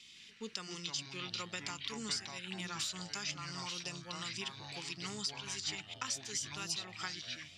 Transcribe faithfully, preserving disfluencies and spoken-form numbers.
Ută, municipiul Drobeta, turnul Severin era fruntaș la numărul de îmbolnăviri cu COVID nouăsprezece, astăzi situația localității